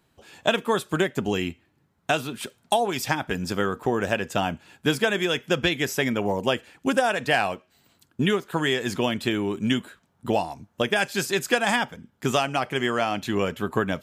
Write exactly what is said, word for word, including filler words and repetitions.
And of course, predictably, as always happens if I record ahead of time, there's going to be like the biggest thing in the world. Like, without a doubt, North Korea is going to nuke Guam. Like, that's just, it's going to happen because I'm not going to be around to, uh, to record an episode.